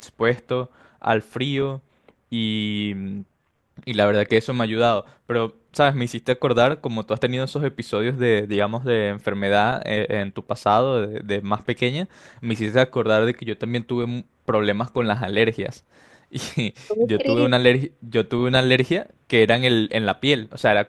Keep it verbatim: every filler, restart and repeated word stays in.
expuesto al frío y, y la verdad que eso me ha ayudado. Pero, ¿sabes? Me hiciste acordar como tú has tenido esos episodios de, digamos, de enfermedad eh, en tu pasado, de, de más pequeña, me hiciste acordar de que yo también tuve mu- problemas con las alergias. Y ¿Cómo yo tuve crees? una alergia, yo tuve una alergia que era en el, en la piel, o sea, era